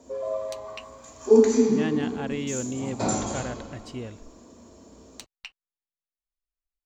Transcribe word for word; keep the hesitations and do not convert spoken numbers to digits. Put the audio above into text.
Nyanya ariyo nie but karat achiel